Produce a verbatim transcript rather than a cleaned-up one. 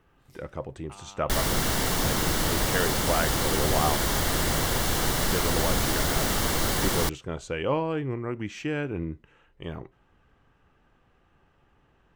a couple teams to step up and, and carry the flag for a little while. Because otherwise, you're gonna have, people are just going to say, "Oh, you know, rugby shit," and you know.